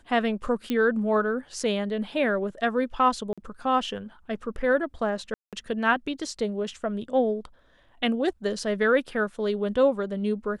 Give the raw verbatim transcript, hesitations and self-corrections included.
Having procured mortar, sand, and hair with every possible precaution, I prepared a plaster which could not be distinguished from the old, and with this I very carefully went over the new brick